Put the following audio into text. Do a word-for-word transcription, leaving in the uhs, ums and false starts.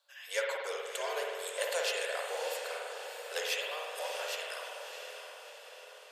Jako byl toaletní etažér a pohovka, ležela ona žena.